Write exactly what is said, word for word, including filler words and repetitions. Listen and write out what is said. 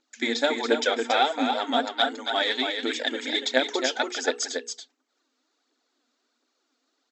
Später wurde Dschafar Muhammad an-Numairi durch einen Militärputsch abgesetzt.